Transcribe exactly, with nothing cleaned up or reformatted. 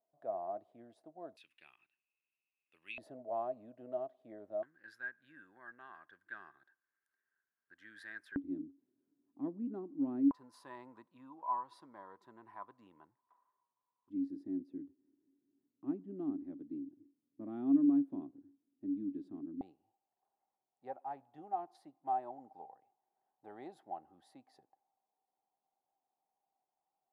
God hears the words of God. The reason why you do not hear them is that you are not of God." The Jews answered him, "Are we not right in saying that you are a Samaritan and have a demon?" Jesus answered, "I do not have a demon, but I honor my Father, and you dishonor me. Yet I do not seek my own glory. There is one who seeks it.